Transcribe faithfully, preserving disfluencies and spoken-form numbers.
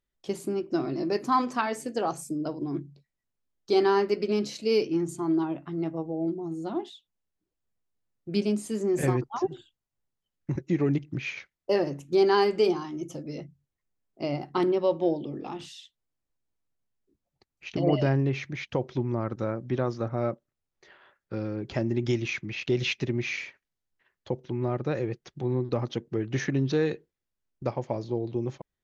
Kesinlikle öyle ve tam tersidir aslında bunun. Genelde bilinçli insanlar anne baba olmazlar. Bilinçsiz Evet, insanlar, ironikmiş. evet, genelde yani tabii e, anne baba olurlar. İşte E, modernleşmiş toplumlarda biraz daha e, kendini gelişmiş, geliştirmiş toplumlarda evet bunu daha çok böyle düşününce daha fazla olduğunu